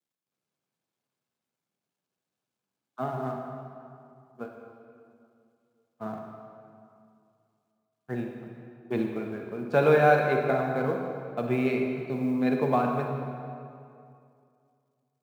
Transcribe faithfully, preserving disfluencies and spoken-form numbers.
हां, हां. बरं. हाँ. बिल्कुल, बिल्कुल, बिल्कुल। चलो यार एक काम करो, अभी तुम मेरे को बाद में